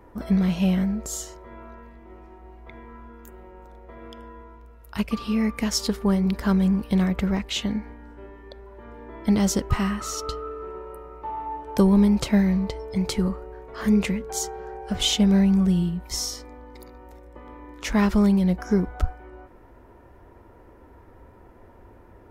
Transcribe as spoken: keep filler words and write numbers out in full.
in my hands. I could hear a gust of wind coming in our direction, and as it passed, the woman turned into hundreds of shimmering leaves, traveling in a group.